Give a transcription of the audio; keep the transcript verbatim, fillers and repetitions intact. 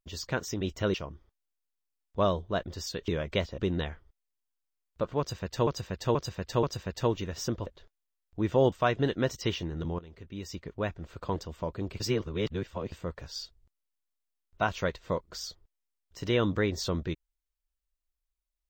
Just can't see me telly Sean. Well, let him to switch you, I get it, been there. But what if I told, what if I told, what if I told, what if I told you this simple bit? We've all five-minute meditation in the morning could be a secret weapon for Contal Folk and Kazeel the way to focus. That's right, folks. Today on Brainstorm Boot.